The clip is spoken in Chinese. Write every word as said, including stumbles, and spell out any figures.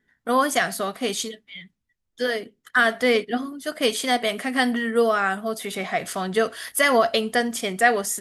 然后我想说可以去那边，对啊对，然后就可以去那边看看日落啊，然后吹吹海风，就在我 intern 前，在我实